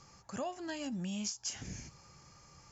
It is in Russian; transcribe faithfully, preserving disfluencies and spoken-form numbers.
кровная месть